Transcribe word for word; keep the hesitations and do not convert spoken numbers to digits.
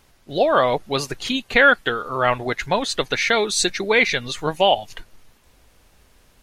Laura was the key character around which most of the show's situations revolved.